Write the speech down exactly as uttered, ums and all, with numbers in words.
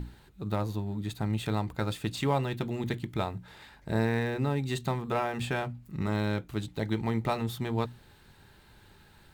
od razu gdzieś tam mi się lampka zaświeciła, no i to był mój taki plan. No i gdzieś tam wybrałem się, jakby moim planem w sumie była